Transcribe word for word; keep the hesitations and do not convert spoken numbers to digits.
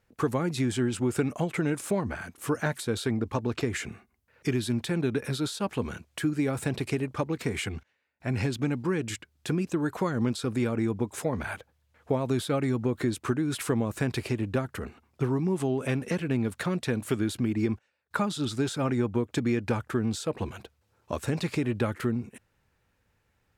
provides users with an alternate format for accessing the publication. It is intended as a supplement to the authenticated publication and has been abridged to meet the requirements of the audiobook format. While this audiobook is produced from authenticated doctrine, the removal and editing of content for this medium causes this audiobook to be a doctrine supplement. Authenticated doctrine